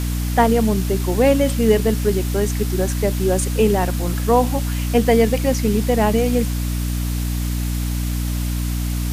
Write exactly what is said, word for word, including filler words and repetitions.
Tania Monteco Vélez, líder del proyecto de escrituras creativas El Árbol Rojo, el taller de creación literaria y el